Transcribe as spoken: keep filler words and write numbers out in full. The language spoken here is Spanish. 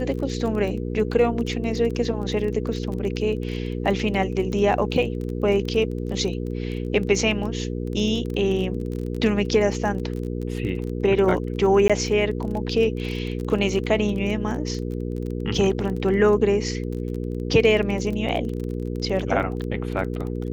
de costumbre. Yo creo mucho en eso de que somos seres de costumbre, que al final del día, ok, puede que, no sé, empecemos y eh, tú no me quieras tanto, Sí, pero exacto. yo voy a hacer como que con ese cariño y demás, que Ujú, de pronto logres quererme a ese nivel, ¿cierto? claro, exacto.